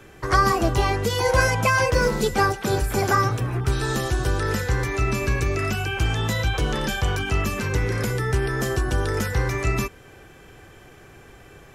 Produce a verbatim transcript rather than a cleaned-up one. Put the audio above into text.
ある時はたぬきとキツバ。